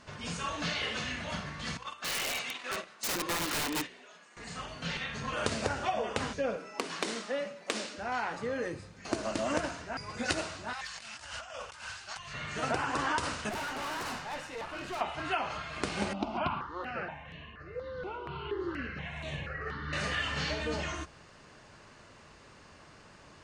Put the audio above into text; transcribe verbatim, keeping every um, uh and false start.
Nah, serius. Finish off, finish off.